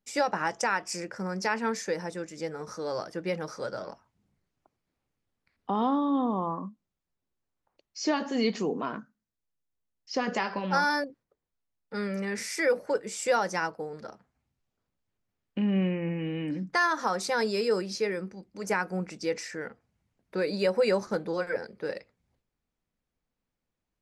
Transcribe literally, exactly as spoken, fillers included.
需要把它榨汁，可能加上水，它就直接能喝了，就变成喝的了。哦，需要自己煮吗？需要加工吗？嗯嗯，是会需要加工的，嗯，但好像也有一些人不不加工直接吃，对，也会有很多人，对，